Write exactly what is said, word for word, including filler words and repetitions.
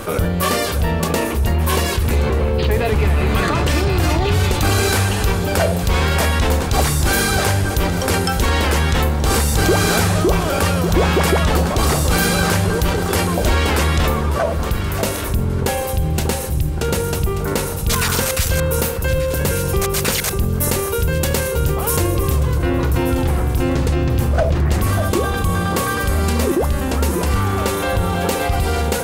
Say that again.